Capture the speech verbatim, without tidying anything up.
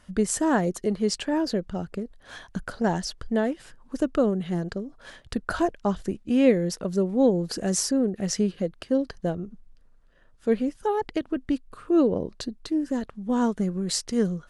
Besides, in his trouser pocket, a clasp knife with a bone handle to cut off the ears of the wolves as soon as he had killed them, for he thought it would be cruel to do that while they were still